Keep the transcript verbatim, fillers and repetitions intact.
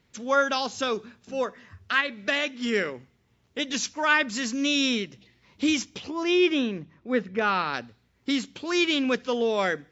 word also for I beg you. It describes his need. He's pleading with God. He's pleading with the Lord.